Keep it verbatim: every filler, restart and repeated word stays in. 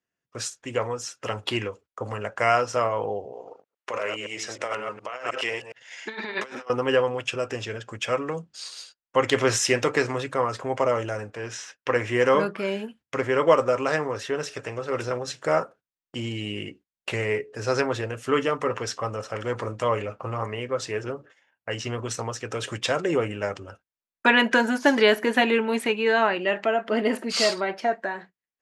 pues digamos, tranquilo, como en la casa o por ahí sentado en el parque. Ujú. Pues no, no me llama mucho la atención escucharlo, porque pues siento que es música más como para bailar, entonces prefiero, Okey. prefiero guardar las emociones que tengo sobre esa música y que esas emociones fluyan, pero pues cuando salgo de pronto a bailar con los amigos y eso, ahí sí me gusta más que todo escucharla y bailarla. Pero entonces tendrías que salir muy seguido a bailar para poder escuchar bachata.